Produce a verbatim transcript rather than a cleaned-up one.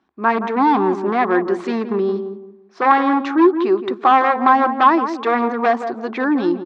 My dreams never deceive me, so I entreat you to follow my advice during the rest of the journey.